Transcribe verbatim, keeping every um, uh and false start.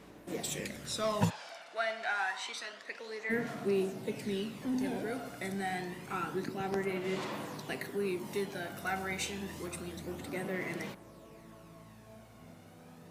yesterday. So when uh, she said pick a leader, we picked me in the group, and then uh, we collaborated. Like we did the collaboration, which means work together, and then